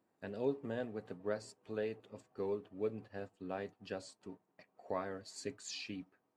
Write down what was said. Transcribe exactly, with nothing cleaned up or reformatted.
An old man with a breastplate of gold wouldn't have lied just to acquire six sheep.